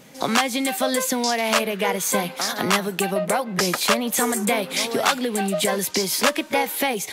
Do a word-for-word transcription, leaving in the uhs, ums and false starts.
Imagine if I listen what a hater gotta say. I never give a broke bitch any time of day. You ugly when you jealous, bitch, look at that face.